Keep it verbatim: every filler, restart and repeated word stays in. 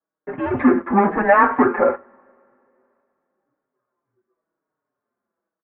Egypt was in Africa.